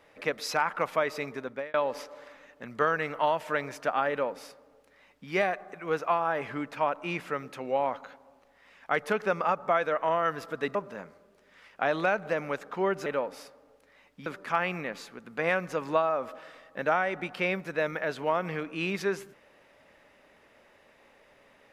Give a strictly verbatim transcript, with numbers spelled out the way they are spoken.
kept sacrificing to the Baals and burning offerings to idols. Yet it was I who taught Ephraim to walk. I took them up by their arms, but they killed them. I led them with cords of idols, of kindness, with the bands of love, and I became to them as one who eases